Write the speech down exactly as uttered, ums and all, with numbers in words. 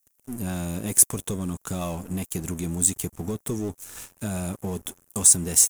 eksportovano kao neke druge muzike, pogotovo od osamdesetih